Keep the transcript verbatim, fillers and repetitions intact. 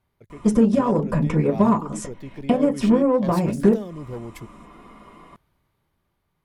is the yellow country of Oz, and it's ruled by a good